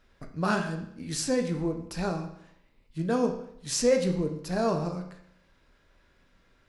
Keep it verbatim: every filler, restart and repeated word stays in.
Man, you said you wouldn't tell. You know, you said you wouldn't tell, Huck.